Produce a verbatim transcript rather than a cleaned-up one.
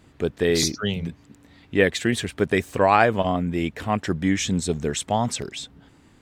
but they extreme, yeah, extreme sports, but they thrive on the contributions of their sponsors.